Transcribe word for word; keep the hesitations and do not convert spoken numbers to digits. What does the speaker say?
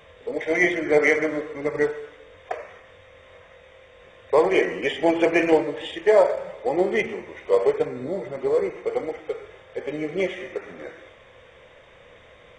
Потому что если заявлено, например, во время, если бы он заглянул в себя, он увидел бы, что об этом нужно говорить, потому что это не внешний предмет.